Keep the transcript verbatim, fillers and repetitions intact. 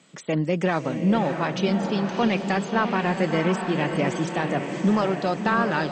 extrem de gravă. nouă pacienți fiind conectați la aparate de respirație asistată. Numărul total al